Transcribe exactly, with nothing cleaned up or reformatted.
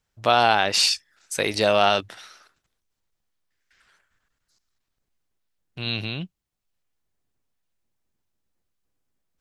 बाश, सही जवाब। हम्म हम्म।